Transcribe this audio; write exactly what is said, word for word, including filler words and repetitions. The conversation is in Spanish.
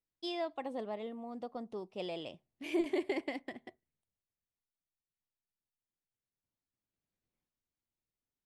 Ido para salvar el mundo con tu ukelele.